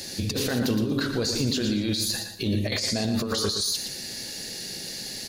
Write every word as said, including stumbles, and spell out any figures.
different look was introduced in X-Men versus